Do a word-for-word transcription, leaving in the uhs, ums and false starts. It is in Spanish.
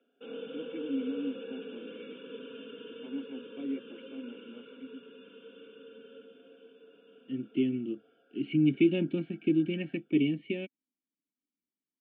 Creo que dominaron un poco de famosa vaya persona, ¿no? Entiendo. ¿Significa entonces que tú tienes experiencia